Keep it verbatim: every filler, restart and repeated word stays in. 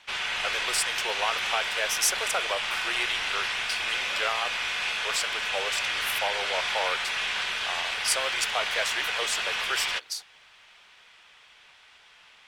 I've been listening to a lot of podcasts that simply talk about creating your dream job, or simply call us to follow our heart. Uh, some of these podcasts are even hosted by Christians.